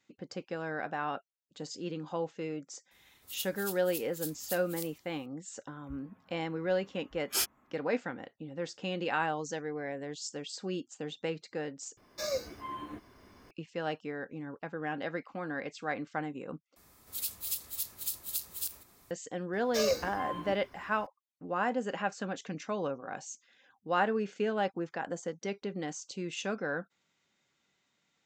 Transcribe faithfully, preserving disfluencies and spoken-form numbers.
particular about just eating whole foods. Sugar really is in so many things, um, and we really can't get get away from it. You know, there's candy aisles everywhere. There's there's sweets. There's baked goods. You feel like you're, you know, every around every corner, it's right in front of you. This and really, uh, that it how why does it have so much control over us? Why do we feel like we've got this addictiveness to sugar?